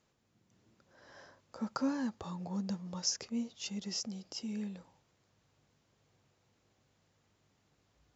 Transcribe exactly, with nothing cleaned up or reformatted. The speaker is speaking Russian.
какая погода в москве через неделю